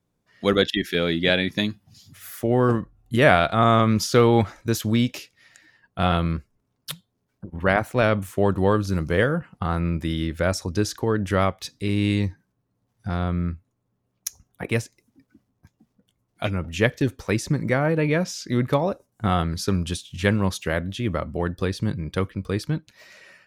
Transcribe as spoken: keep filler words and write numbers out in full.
What about you, Phil? You got anything? For yeah. Um, so this week, um, Wrathlab Four Dwarves and a Bear on the Vassal Discord dropped a, um, I guess, an objective placement guide, I guess you would call it. Um, some just general strategy about board placement and token placement.